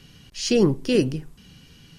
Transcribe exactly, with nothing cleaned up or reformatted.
Kinkig.